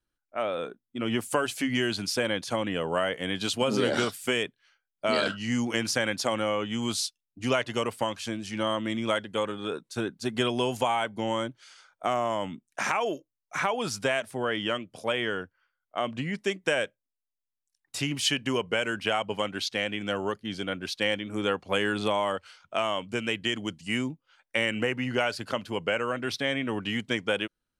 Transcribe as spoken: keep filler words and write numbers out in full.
uh, you know, your first few years in San Antonio, right? And it just wasn't yeah. a good fit. Uh, yeah. You in San Antonio, you was you like to go to functions, you know what I mean? You like to go to the to to get a little vibe going. Um, how how is that for a young player? Um, do you think that teams should do a better job of understanding their rookies and understanding who their players are um, than they did with you? And maybe you guys could come to a better understanding, or do you think that it